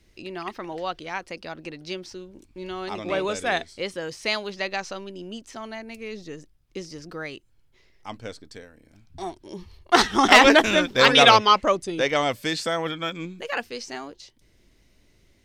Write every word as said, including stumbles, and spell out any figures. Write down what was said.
You know, I'm from Milwaukee. I'll take y'all to get a gym suit. You know, I don't know Wait, what's that? that? It's a sandwich that got so many meats on that nigga. It's just, it's just great. I'm pescatarian. Uh-uh. I don't have nothing. I need all a, my protein. They got a fish sandwich or nothing? They got a fish sandwich.